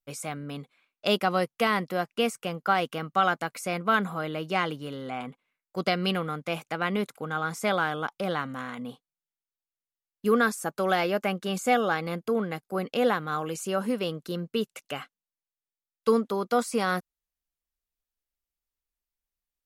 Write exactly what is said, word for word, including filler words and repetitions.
turvallisemmin, eikä voi kääntyä kesken kaiken palatakseen vanhoille jäljilleen, kuten minun on tehtävä nyt, kun alan selailla elämääni. Junassa tulee jotenkin sellainen tunne, kuin elämä olisi jo hyvinkin pitkä. Tuntuu tosiaan